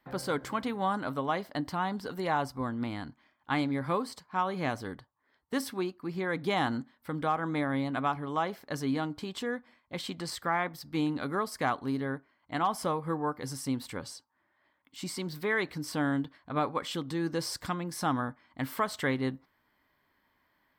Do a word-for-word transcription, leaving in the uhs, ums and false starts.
Episode twenty-one of The Life and Times of the Osborne Man. I am your host, Holly Hazard. This week, we hear again from daughter Marion about her life as a young teacher as she describes being a Girl Scout leader and also her work as a seamstress. She seems very concerned about what she'll do this coming summer and frustrated